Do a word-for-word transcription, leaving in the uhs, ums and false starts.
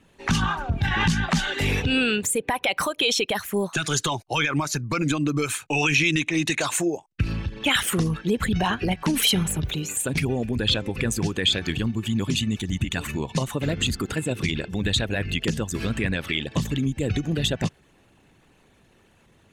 Hum, c'est pas qu'à croquer chez Carrefour. Tiens Tristan, regarde-moi cette bonne viande de bœuf. Origine et qualité Carrefour. Carrefour, les prix bas, la confiance en plus. cinq euros en bon d'achat pour quinze euros d'achat de viande bovine origine et qualité Carrefour. Offre valable jusqu'au treize avril. Bon d'achat valable du quatorze au vingt et un avril. Offre limitée à deux bons d'achat par